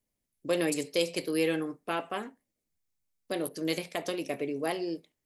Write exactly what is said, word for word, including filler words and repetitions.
Bueno, y ustedes que tuvieron un papa, bueno, tú no eres católica, pero igual